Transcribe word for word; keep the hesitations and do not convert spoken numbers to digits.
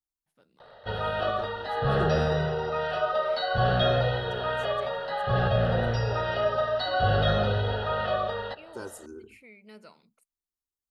在此去那种